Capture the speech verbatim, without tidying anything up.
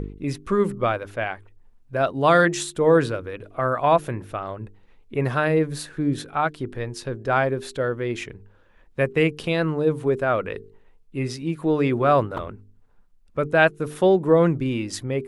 is proved by the fact that large stores of it are often found in hives whose occupants have died of starvation. That they can live without it is equally well known, but that the full-grown bees make